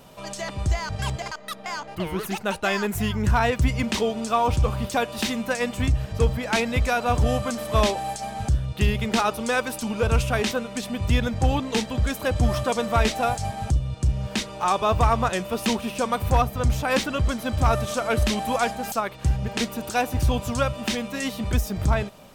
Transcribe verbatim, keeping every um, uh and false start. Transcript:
Du fühlst dich nach deinen Siegen high wie im Drogenrausch, doch ich halte dich hinter Entry, so wie eine Garderobenfrau. Gegen K zum Meer wirst du leider scheitern, mich mit dir in den Boden und du gehst drei Buchstaben weiter. Aber war mal ein Versuch, ich hör Mark Forster beim Scheitern und bin sympathischer als du, du alter Sack. Mit Mitte dreißig so zu rappen finde ich ein bisschen peinlich.